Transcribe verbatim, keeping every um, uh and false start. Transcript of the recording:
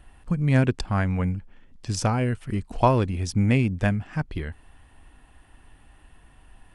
Point me out a time when desire for equality has made them happier.